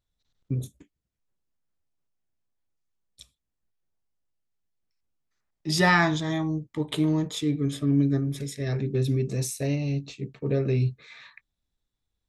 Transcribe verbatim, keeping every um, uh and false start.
Já, já é um pouquinho antigo, se eu não me engano, não sei se é ali dois mil e dezessete, por ali.